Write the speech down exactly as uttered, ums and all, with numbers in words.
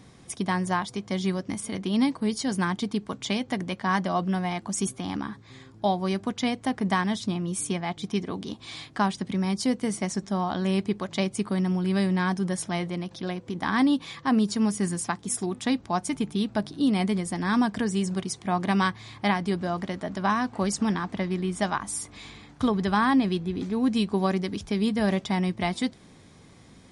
dan zaštite životne sredine koji će označiti početak dekade obnove ekosistema. Ovo je početak današnje emisije Večiti drugi. Kao što primećujete, sve su to lepi početci koji nam ulivaju nadu da slede neki lepi dani, a mi ćemo se za svaki slučaj podsjetiti ipak i nedelje za nama kroz izbor iz programa Radio Beograda dva koji smo napravili za vas. Klub dva, Nevidljivi ljudi, Govori da bih te video, Rečeno i prećut,